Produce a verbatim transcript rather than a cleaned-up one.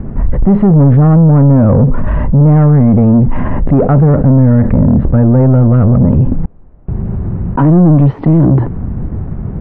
This is Jean Morneau narrating The Other Americans by Leila Lelami. I don't understand.